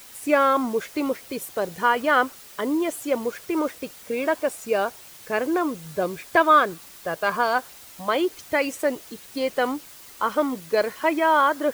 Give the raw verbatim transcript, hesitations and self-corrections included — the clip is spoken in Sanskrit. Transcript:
अस्यां मुष्टिमुष्टिस्पर्धायाम् अन्यस्य मुष्टिमुष्टिक्रीडकस्य कर्णं दंष्टवान्। ततः मैक् टैसन् इत्येतम् अहं गर्हया दृष्टवान्।